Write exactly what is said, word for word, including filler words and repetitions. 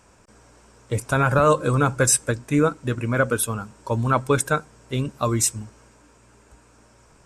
Está narrado en una perspectiva de primera persona, como una puesta en abismo.